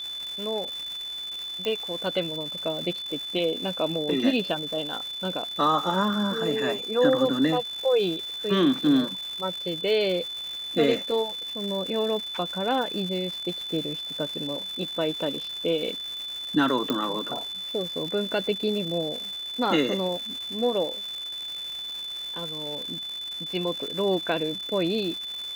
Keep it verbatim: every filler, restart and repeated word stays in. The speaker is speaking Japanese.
の、で、こう建物とかできてて、なんかもうギリシャみたいな、なんか、ああ、はいはい。ヨーロッパっぽい雰囲気の街で、割とそのヨーロッパから移住してきてる人たちもいっぱいいたりして、なるほどなるほど。そうそう、文化的にも、まあ、その、もろ、あの、地元、ローカルっぽい